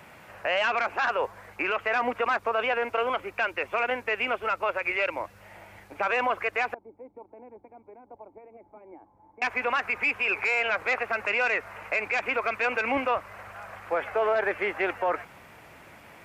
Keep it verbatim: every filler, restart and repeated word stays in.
Eh, abrazado, y lo será mucho más todavía dentro de unos instantes. Solamente dinos una cosa, Guillermo. Sabemos que te ha satisfecho obtener este campeonato por ser en España. ¿Te ha sido más difícil que en las veces anteriores en que has sido campeón del mundo? Pues todo es difícil porque